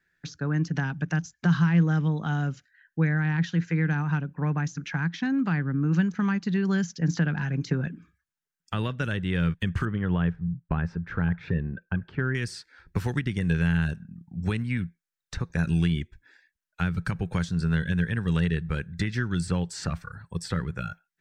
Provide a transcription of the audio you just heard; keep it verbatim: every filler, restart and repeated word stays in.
go into that, but that's the high level of where I actually figured out how to grow by subtraction, by removing from my to-do list instead of adding to it. I love that idea of improving your life by subtraction. I'm curious, before we dig into that, when you took that leap, I have a couple questions and they're, and they're interrelated, but did your results suffer? Let's start with that.